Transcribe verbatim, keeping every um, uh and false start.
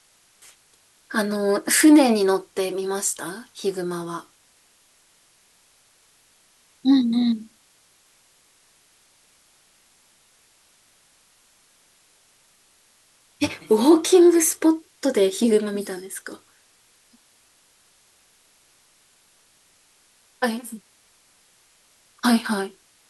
あの、船に乗ってみましたヒグマは？うんうん。え、ウォーキングスポットでヒグマ見たんですか？はい。はいはい。